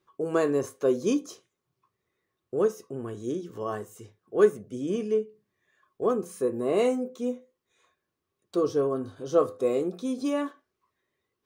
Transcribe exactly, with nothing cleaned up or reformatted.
у мене стоїть ось у моїй вазі. Ось білі, он синенькі, теж он жовтенькі є.